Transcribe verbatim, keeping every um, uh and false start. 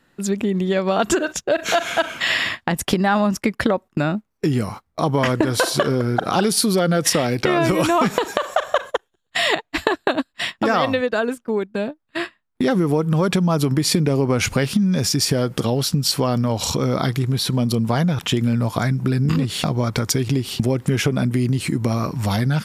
Das wirklich nicht erwartet. Als Kinder haben wir uns gekloppt, ne? Ja, aber das äh, alles zu seiner Zeit. Also. Ja, genau. Am ja. Ende wird alles gut, ne? Ja, wir wollten heute mal so ein bisschen darüber sprechen. Es ist ja draußen zwar noch, äh, eigentlich müsste man so einen Weihnachtsjingle noch einblenden, ich, aber tatsächlich wollten wir schon ein wenig über Weihnachten